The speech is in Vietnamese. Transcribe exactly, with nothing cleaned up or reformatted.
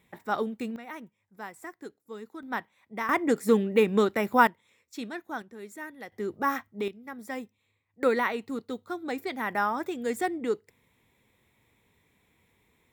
vào ống kính máy ảnh và xác thực với khuôn mặt đã được dùng để mở tài khoản, chỉ mất khoảng thời gian là từ ba đến năm giây. Đổi lại thủ tục không mấy phiền hà đó thì người dân được